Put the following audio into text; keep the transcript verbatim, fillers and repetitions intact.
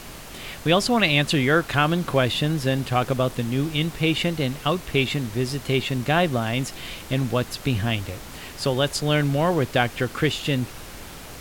We also want to answer your common questions and talk about the new inpatient and outpatient visitation guidelines and what's behind it. So let's learn more with Doctor Christian